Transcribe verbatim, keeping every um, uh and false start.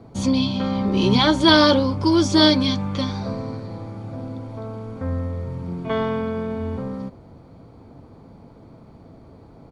Возьми меня за руку занята.